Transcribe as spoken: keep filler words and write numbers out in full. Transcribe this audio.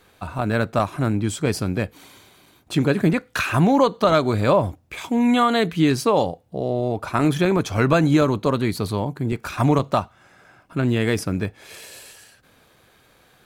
내렸다 하는 뉴스가 있었는데 지금까지 굉장히 가물었다라고 해요. 평년에 비해서 어, 강수량이 뭐 절반 이하로 떨어져 있어서 굉장히 가물었다 하는 이야기가 있었는데